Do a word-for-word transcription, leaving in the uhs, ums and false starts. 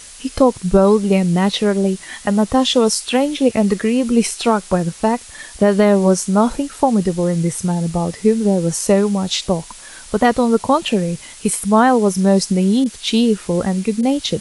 He talked boldly and naturally, and Natásha was strangely and agreeably struck by the fact that there was nothing formidable in this man about whom there was so much talk, but that on the contrary his smile was most naive, cheerful, and good-natured.